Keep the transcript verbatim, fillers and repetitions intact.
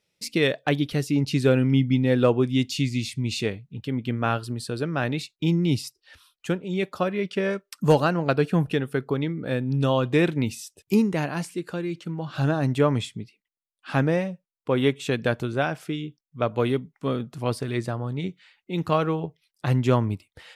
که اگه کسی این چیزا رو میبینه لابد یه چیزیش میشه. این که میگه مغز میسازه معنیش این نیست، چون این یه کاریه که واقعا اونقدر که ممکنه فکر کنیم نادر نیست. این در اصل کاریه که ما همه انجامش میدیم، همه با یک شدت و ضعفی و با یه فاصله زمانی این کار رو انجام میدیم.